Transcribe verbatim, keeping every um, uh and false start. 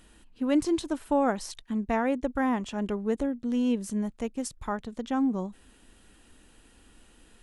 He went into the forest and buried the branch under withered leaves in the thickest part of the jungle.